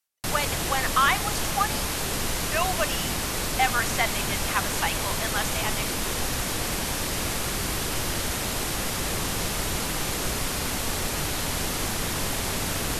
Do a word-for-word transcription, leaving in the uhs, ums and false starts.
When when I was twenty, nobody ever said they didn't have a cycle unless they had to.